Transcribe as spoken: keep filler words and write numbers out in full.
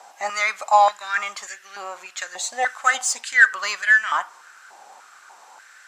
And they've all gone into the glue of each other, so they're quite secure, believe it or not.